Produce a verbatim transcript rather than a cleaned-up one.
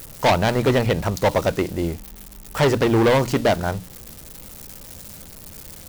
ก่อนหน้านี้ก็ยังเห็นทำตัวปกติดีใครจะไปรู้แล้วว่าคิดแบบนั้น